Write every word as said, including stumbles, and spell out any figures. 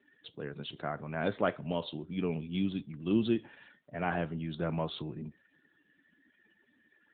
players in Chicago. Now, it's like a muscle. If you don't use it, you lose it. And I haven't used that muscle in